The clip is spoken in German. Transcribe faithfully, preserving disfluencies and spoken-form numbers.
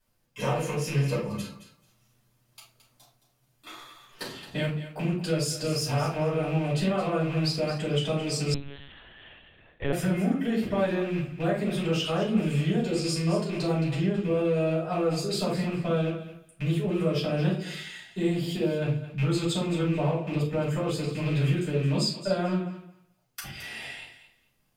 Gerade vor diesem Hintergrund. Ja, gut, dass das Hardware da nochmal ein Thema war, übrigens der aktuelle Stand ist, dass er vermutlich bei den Vikings unterschreiben wird. Das ist not a done deal, aber es ist auf jeden Fall nicht unwahrscheinlich. Ich, äh, böse Zungen würden behaupten, dass Brian Flores jetzt noch interviewt werden muss. Ähm,